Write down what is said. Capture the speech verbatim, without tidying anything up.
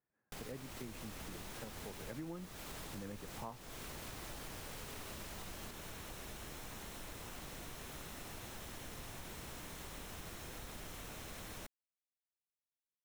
But education should be accessible to everyone, and they make it possible.